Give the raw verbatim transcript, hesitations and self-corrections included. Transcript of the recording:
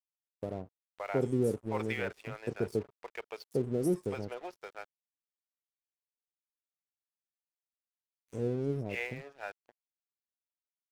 para, para por diversión, por diversión porque, pues, porque pues, pues me gusta, pues me gusta, exacto. Exacto. Exacto.